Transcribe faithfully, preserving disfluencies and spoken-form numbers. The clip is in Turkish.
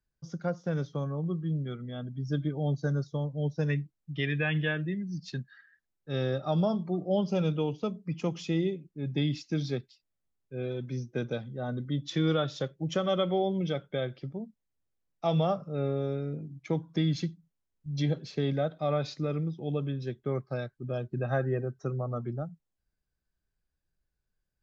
kaç sene sonra olur bilmiyorum. Yani bize bir on sene son on sene geriden geldiğimiz için e, ama bu on senede olsa birçok şeyi e, değiştirecek e, bizde de. Yani bir çığır açacak. Uçan araba olmayacak belki bu. Ama e, çok değişik cih- şeyler, araçlarımız olabilecek. Dört ayaklı belki de her yere tırmanabilen.